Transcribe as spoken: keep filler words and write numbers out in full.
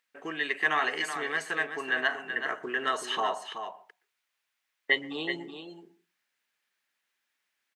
كل اللي كانوا على اسمي مثلا كنا ن- نبقى كلنا اصحاب تانيين